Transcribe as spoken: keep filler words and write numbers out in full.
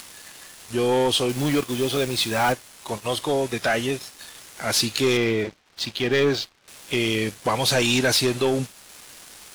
Yo soy muy orgulloso de mi ciudad, conozco detalles, así que si quieres eh, vamos a ir haciendo un